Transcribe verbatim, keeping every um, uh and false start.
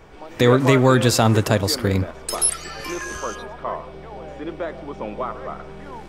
They were they were just on the title screen. Sniff the person's car. Send it back to us on Wi-Fi.